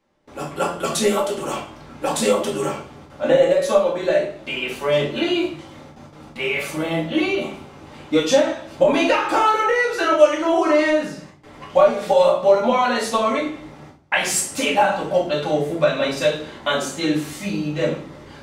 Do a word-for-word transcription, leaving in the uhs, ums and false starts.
Lock, lock, lock, say how to do that. Lock, say how to do that. And then the next one will be like, differently. Differently. You check? But me got call no names and nobody know who it is. But, but, but the moral of the story, I still had to cook the tofu by myself and still feed them.